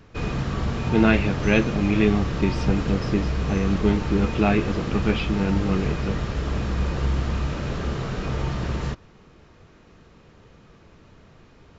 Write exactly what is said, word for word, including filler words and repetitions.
When I have read a million of these sentences, I am going to apply as a professional narrator.